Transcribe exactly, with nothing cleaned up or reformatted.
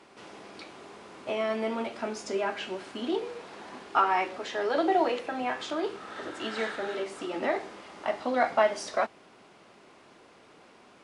And then when it comes to the actual feeding, I push her a little bit away from me actually, because it's easier for me to see in there. I pull her up by the scruff.